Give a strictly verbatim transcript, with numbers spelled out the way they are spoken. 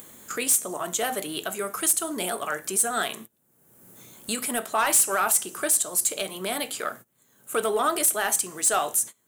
Increase the longevity of your crystal nail art design. You can apply Swarovski crystals to any manicure. For the longest lasting results,